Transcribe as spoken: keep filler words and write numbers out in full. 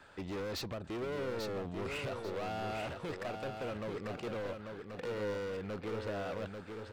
Y yo ese partido, ese partido voy a jugar el Carter, pero no, no quiero, no, no, eh, no quiero, o sea, bueno, no quiero